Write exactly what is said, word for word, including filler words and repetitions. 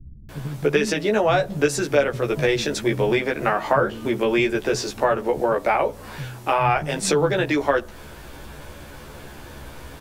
But they said, you know what, this is better for the patients. We believe it in our heart. We believe that this is part of what we're about. Uh, and so we're going to do hard